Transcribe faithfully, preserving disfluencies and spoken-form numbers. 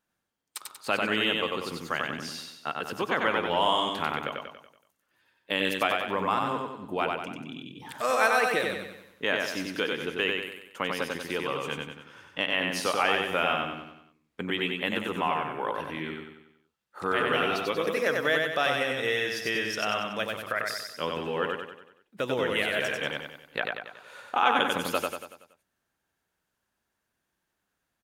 So I've been reading a book with some friends. Uh, it's a book I read a long time ago. And it's by Romano Guardini. Oh, I like him. Yes, he's good. He's a big twentieth century theologian. And so I've um, been reading End of the Modern World. Have you heard of this book? The only thing I've read by him is his um, Life of Christ. Oh, the Lord? The Lord, the Lord yeah, yeah, that's yeah, it. Yeah, yeah. yeah. I've read some stuff